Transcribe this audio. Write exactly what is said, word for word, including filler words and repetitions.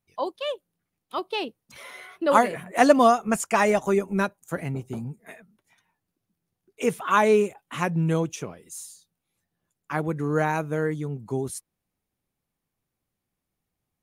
Okay. Okay. No Our, alam mo, mas kaya ko yung, not for anything. If I had no choice, I would rather yung ghost